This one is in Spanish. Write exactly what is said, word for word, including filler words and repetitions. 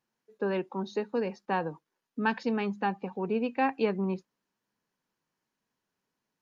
del Consejo de Estado, máxima instancia jurídica y administrativa.